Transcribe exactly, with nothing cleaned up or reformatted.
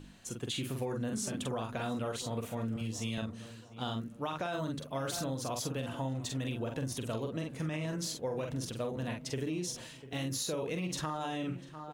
that the Chief of Ordnance sent to Rock Island Arsenal to form the museum. Um, Rock Island Arsenal has also been home to many weapons development commands or weapons development activities. And so anytime